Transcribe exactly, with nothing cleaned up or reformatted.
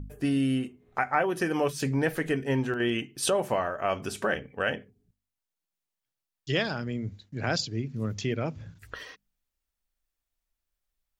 the, I would say the most significant injury so far of the spring, right? Yeah, I mean, it has to be. You want to tee it up?